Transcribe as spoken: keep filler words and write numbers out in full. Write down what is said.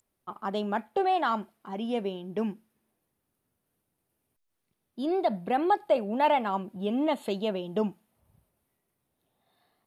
அதை மட்டுமே நாம் அறிய வேண்டும். இந்த பிரம்மத்தை உணர நாம் என்ன செய்ய வேண்டும்?